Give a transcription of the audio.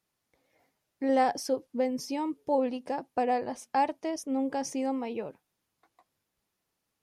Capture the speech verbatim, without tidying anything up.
La subvención pública para las artes nunca ha sido mayor.